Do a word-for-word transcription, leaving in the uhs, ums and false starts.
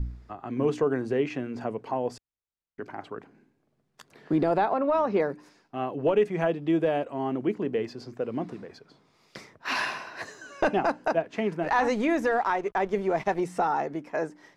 Uh, most organizations have a policy for your password. We know that one well here. Uh, what if you had to do that on a weekly basis instead of a monthly basis? Now, that changed that. As a user, I, I give you a heavy sigh because